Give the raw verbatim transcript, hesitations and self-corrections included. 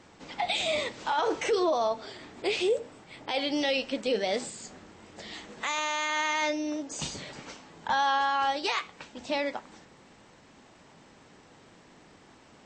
Oh, cool. I didn't know you could do this. And, uh, yeah, we tear it off.